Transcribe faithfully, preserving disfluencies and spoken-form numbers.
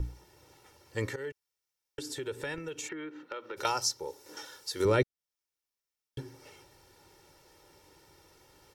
Encourage to defend the truth of the gospel. So if you like